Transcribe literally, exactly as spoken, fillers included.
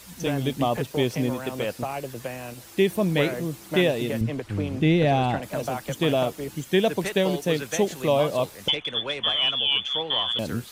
tænke lidt meget på spidsen ind i debatten. Det formatet derinde, det er, altså, du stiller, du stiller bogstaveligt talt to fløje op.